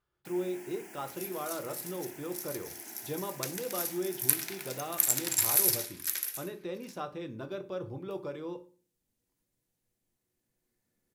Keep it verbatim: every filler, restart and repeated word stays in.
શત્રુએ એક કાંસરીવાળા રથનો ઉપયોગ કર્યો, જેમાં બંને બાજુએ ઝૂલતી ગદા અને ધારો હતી, અને તેની સાથે નગર પર હુમલો કર્યો.